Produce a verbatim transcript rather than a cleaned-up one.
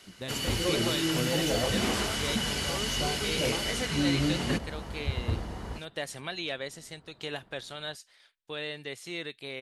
del técnico del poder eh, esa dinámica creo que no te hace mal y a veces siento que las personas pueden decir que